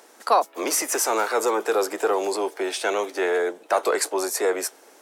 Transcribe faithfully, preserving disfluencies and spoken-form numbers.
Ko. My síce sa nachádzame teraz v Gitarovom múzeu v Piešťanoch, kde táto expozícia je